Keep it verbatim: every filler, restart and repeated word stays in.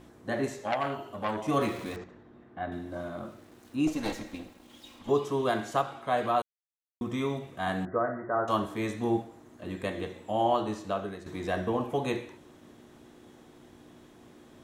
That is all about your request and uh, easy recipe. Go through and subscribe us on YouTube and join with us on Facebook, and you can get all these lovely recipes. And don't forget